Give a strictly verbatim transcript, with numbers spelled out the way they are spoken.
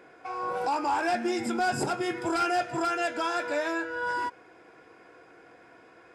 हमारे बीच में सभी पुराने पुराने गायक हैं।